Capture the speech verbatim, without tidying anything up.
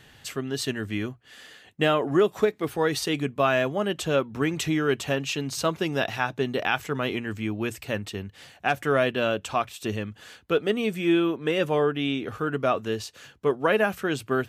from this interview. Now, real quick before I say goodbye, I wanted to bring to your attention something that happened after my interview with Kenton, after I'd uh, talked to him. But many of you may have already heard about this, but right after his birth,